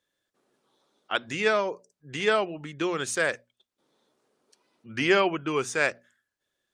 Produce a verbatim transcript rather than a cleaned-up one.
Uh, D L D L will be doing a set. D L would do a set